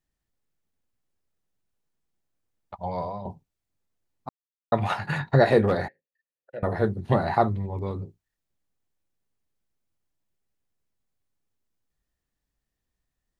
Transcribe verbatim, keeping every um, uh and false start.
اه. طب حاجة حلوة يعني. أنا بحب حابب الموضوع ده.